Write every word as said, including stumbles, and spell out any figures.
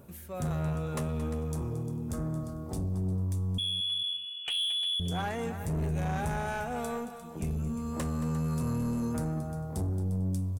follows. Life without you